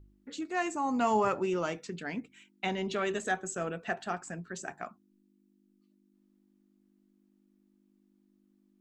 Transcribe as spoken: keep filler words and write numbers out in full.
You guys all know what we like to drink, and enjoy this episode of Pep Talks and Prosecco.